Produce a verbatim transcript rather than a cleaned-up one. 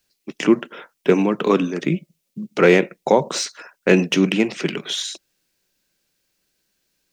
include Dermot O'Leary, Brian Cox, and Julian Fellowes.